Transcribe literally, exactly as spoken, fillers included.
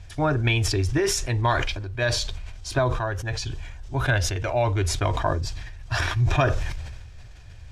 It's one of the mainstays. This and March are the best spell cards next to, what can I say? They're all good spell cards. But